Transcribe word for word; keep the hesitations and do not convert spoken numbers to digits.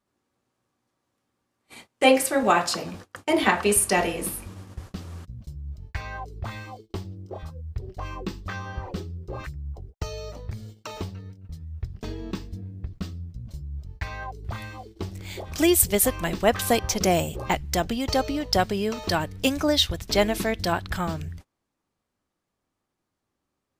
Thanks for watching, and happy studies! Please visit my website today at w w w dot english with jennifer dot com.